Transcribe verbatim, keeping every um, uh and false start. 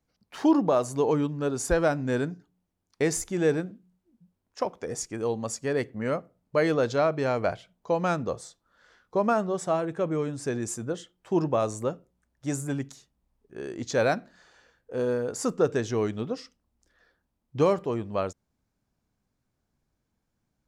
tur bazlı oyunları sevenlerin, eskilerin, çok da eski olması gerekmiyor, bayılacağı bir haber. Commandos. Commandos harika bir oyun serisidir. Tur bazlı, gizlilik e, içeren e, strateji oyunudur. dört oyun var.